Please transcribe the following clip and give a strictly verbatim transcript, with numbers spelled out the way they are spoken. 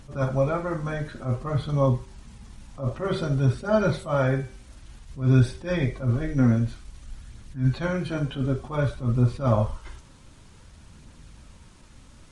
that whatever makes a personal, a person dissatisfied with a state of ignorance and turns him to the quest of the self.